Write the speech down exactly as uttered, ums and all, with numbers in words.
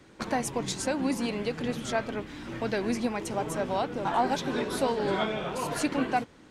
Қытай спортшысы өз елінде күресіп жатыр, ода өзге мотивация болады. Алғашқы сол секундтар